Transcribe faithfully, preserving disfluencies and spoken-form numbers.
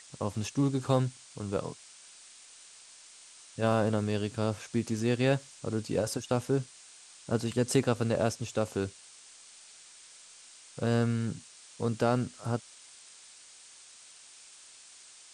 auf den Stuhl gekommen und wer, ja, in Amerika spielt die Serie, oder die erste Staffel. Also ich erzähle gerade von der ersten Staffel. Ähm, und dann hat